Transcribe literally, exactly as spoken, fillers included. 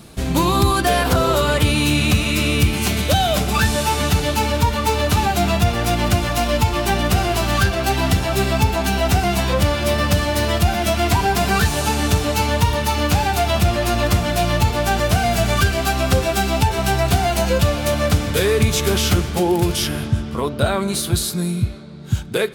Де річка шепоче про давність весни, де